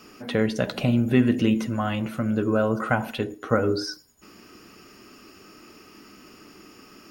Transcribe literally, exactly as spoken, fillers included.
characters that came vividly to mind from the well-crafted prose.